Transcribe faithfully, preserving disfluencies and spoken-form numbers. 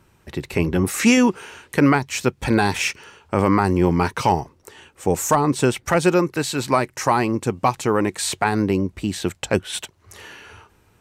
United Kingdom. Few can match the panache of Emmanuel Macron. For France's president, this is like trying to butter an expanding piece of toast.